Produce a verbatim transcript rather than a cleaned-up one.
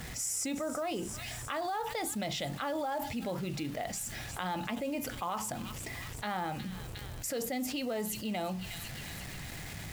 super great. I love this mission. I love people who do this. Um, I think it's awesome. Um, so since he was, you know,